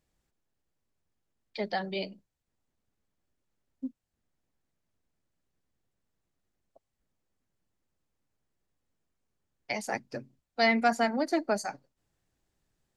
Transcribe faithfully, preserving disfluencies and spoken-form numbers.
Yo también. Exacto. Pueden pasar muchas cosas.